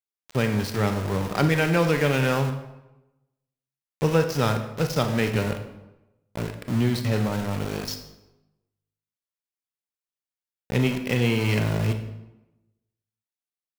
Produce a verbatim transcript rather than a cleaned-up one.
playing this around the world. I mean, I know they're gonna know. But let's not let's not make a, a news headline out of this. Any any uh,